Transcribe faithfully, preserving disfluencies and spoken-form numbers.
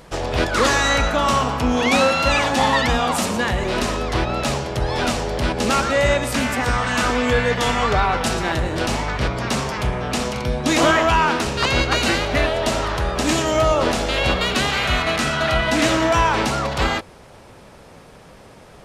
ain't gonna fool with anyone else tonight. My baby's in town and we're really gonna rock tonight. We gonna rock like big kids. We gonna roll. We gonna rock.